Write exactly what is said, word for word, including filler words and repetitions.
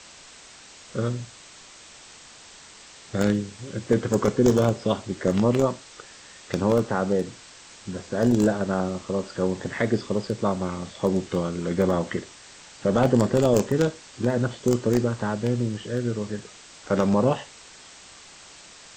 اه. ايوه. انت انت فكرتني بواحد صاحبي كان مره، كان هو تعبان، بس قال لي لا انا خلاص، كان كان حاجز خلاص يطلع مع اصحابه بتوع الجامعه وكده. فبعد ما طلع وكده لقى نفسه طول الطريق بقى تعبان ومش قادر وكده. فلما راح